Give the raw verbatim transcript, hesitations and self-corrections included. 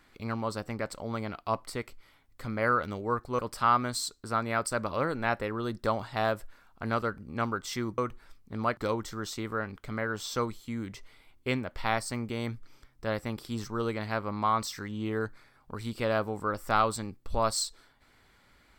Ingram was. I think that's only going to uptick Kamara and the workload. Thomas is on the outside, but other than that, they really don't have another number two and might go to receiver, and Kamara is so huge in the passing game that I think he's really going to have a monster year where he could have over a thousand plus